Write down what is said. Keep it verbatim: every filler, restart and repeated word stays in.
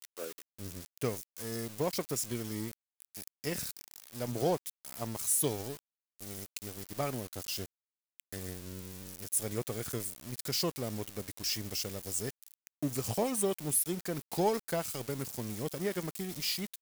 טוב, בוא עכשיו תסביר לי איך למרות המחסור, כי הרי דיברנו על כך שיצרניות הרכב מתקשות לעמוד בביקושים בשלב הזה, ובכל זאת מוסרים כאן כל כך הרבה מכוניות. אני אגב מכיר אישית